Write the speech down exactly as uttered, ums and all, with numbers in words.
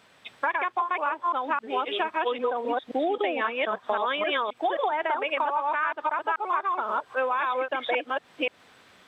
para que a população veja um estudo, tem as campanhas, como é também colocada para a população. Eu acho que também nós temos